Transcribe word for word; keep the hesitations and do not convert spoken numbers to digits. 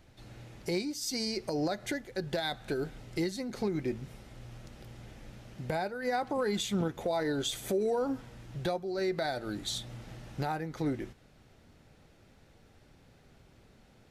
A C electric adapter is included. Battery operation requires four double A batteries, not included.